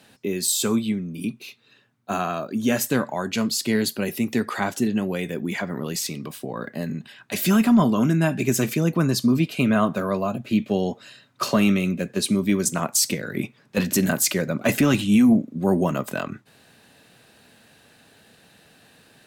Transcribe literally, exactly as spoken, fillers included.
is so unique. Uh, yes, there are jump scares, but I think they're crafted in a way that we haven't really seen before. And I feel like I'm alone in that, because I feel like when this movie came out, there were a lot of people claiming that this movie was not scary, that it did not scare them. I feel like you were one of them.